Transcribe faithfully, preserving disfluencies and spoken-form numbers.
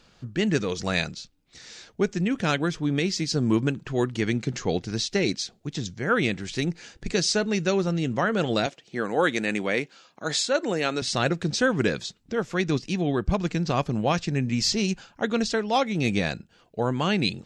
been to those lands. With the new Congress, we may see some movement toward giving control to the states, which is very interesting because suddenly those on the environmental left, here in Oregon anyway, are suddenly on the side of conservatives. They're afraid those evil Republicans off in Washington, D C are going to start logging again, or mining,